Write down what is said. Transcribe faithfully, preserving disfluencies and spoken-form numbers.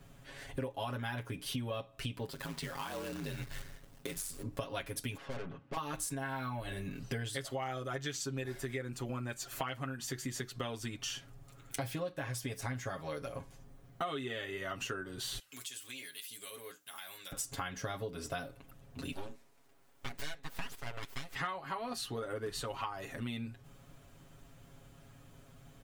it'll automatically queue up people to come to your island, and it's but like it's being flooded with bots now, and there's it's wild. I just submitted to get into one that's five hundred sixty-six bells each. I feel like that has to be a time traveler though. Oh yeah, yeah, I'm sure it is. Which is weird. If you go to an island that's time traveled, is that legal? How how else are they so high? I mean,